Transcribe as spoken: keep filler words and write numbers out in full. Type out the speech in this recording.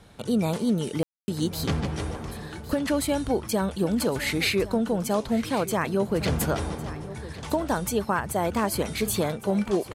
一男一女留于遗体。昆州宣布将永久实施公共交通票价优惠政策。工党计划在大选之前公布